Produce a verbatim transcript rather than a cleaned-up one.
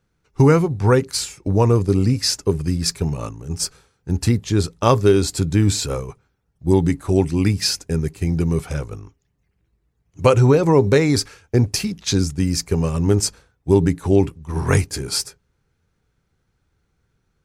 Whoever breaks one of the least of these commandments and teaches others to do so will be called least in the kingdom of heaven. But whoever obeys and teaches these commandments will be called greatest